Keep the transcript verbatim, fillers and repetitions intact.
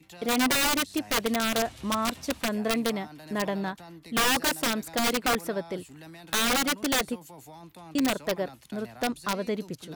രണ്ടായിരത്തി പതിനാറ് മാർച്ച് പന്ത്രണ്ടിന് നടന്ന ലോക സാംസ്കാരികോത്സവത്തിൽ ആയിരത്തിലധികം നർത്തകർ നൃത്തം അവതരിപ്പിച്ചു.